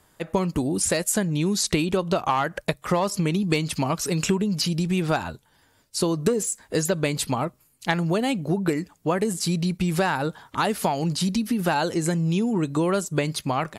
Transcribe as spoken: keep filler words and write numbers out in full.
five point two sets a new state of the art across many benchmarks including G D P val. So this is the benchmark, and when I googled what is G D P val, I found G D P val is a new rigorous benchmark